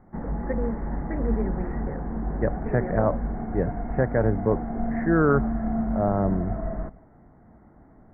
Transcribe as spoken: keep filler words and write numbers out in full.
Pretty, pretty easy to read too. Yep. Pretty check real. out. Yes. Check out his book. Sure. Um,